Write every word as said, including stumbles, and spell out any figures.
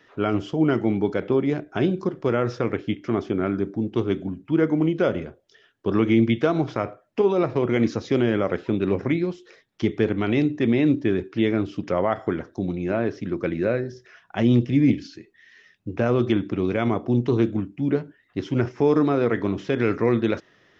lanzó una convocatoria a incorporarse al Registro Nacional de Puntos de Cultura Comunitaria, por lo que invitamos a todas las organizaciones de la región de Los Ríos que permanentemente despliegan su trabajo en las comunidades y localidades a inscribirse, dado que el programa Puntos de Cultura es una forma de reconocer el rol de las